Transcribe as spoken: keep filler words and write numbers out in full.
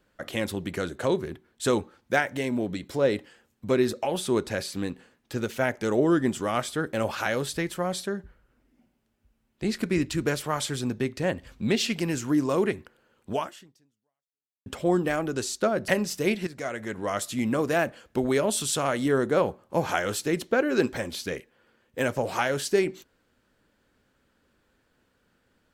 got canceled because of COVID. So that game will be played, but is also a testament to the fact that Oregon's roster and Ohio State's roster, these could be the two best rosters in the Big Ten. Michigan is reloading. Washington's torn down to the studs. Penn State has got a good roster. You know that. But we also saw a year ago, Ohio State's better than Penn State. And if Ohio State